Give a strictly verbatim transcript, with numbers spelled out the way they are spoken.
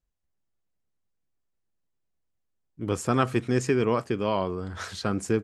بس انا في تنسي دلوقتي ضاع عشان سبت